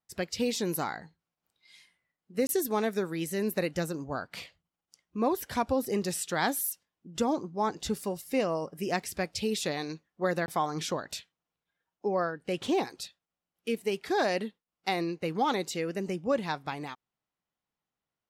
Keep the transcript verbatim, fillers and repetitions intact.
expectations are. This is one of the reasons that it doesn't work. Most couples in distress don't want to fulfill the expectation where they're falling short. Or they can't. If they could, and they wanted to, then they would have by now.